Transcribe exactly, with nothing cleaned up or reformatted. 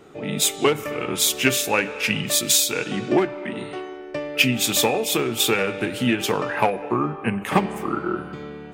He's with us just like Jesus said he would be. Jesus also said that he is our helper and comforter.